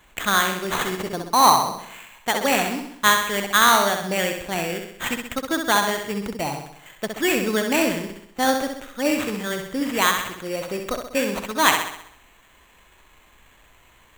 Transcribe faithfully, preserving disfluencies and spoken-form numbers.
Kind was she to them all, that when, after an hour of merry play, she took her brothers into bed, the three who remained fell to praising her enthusiastically as they put things to rights.